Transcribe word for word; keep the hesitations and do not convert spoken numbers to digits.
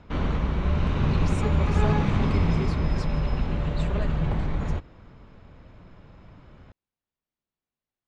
Il s'efforça de focaliser son esprit sur la conduite.